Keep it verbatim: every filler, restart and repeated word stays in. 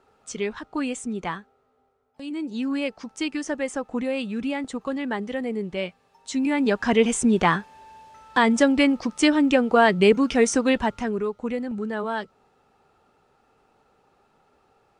지를 확고히 했습니다. 저희는 이후에 국제교섭에서 고려에 유리한 조건을 만들어내는데 중요한 역할을 했습니다. 안정된 국제 환경과 내부 결속을 바탕으로 고려는 문화와